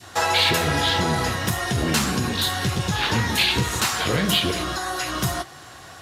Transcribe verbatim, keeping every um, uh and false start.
Friendship. Friendship.